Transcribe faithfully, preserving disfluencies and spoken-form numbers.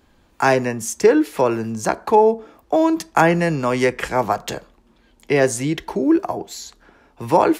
einen stilvollen Sakko und eine neue Krawatte. Er sieht cool aus. Wolf